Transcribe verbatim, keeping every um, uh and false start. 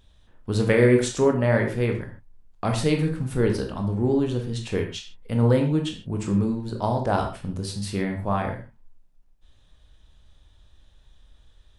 was a very extraordinary favour. Our Saviour confers it on the rulers of his church in a language which removes all doubt from the sincere inquirer.